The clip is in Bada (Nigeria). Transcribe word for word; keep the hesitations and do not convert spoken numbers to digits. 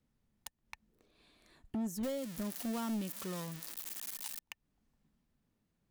Nzue Dongkuwa Meklo.